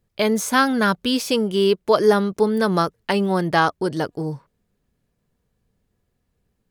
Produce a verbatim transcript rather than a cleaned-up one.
ꯑꯦꯟꯁꯥꯡ ꯅꯥꯄꯤꯁꯤꯡꯒꯤ ꯄꯣꯠꯂꯝ ꯄꯨꯝꯅꯃꯛ ꯑꯩꯉꯣꯟꯗ ꯎꯠꯂꯛꯎ꯫